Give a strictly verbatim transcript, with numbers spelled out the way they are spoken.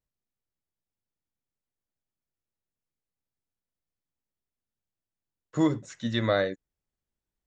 Putz, que demais.